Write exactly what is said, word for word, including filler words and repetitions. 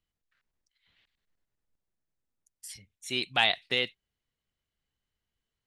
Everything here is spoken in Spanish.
Sí, sí, vaya, te,